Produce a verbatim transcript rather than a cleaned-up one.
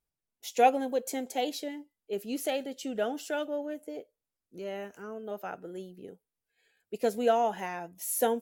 struggling with temptation, if you say that you don't struggle with it, yeah, I don't know if I believe you. Because we all have some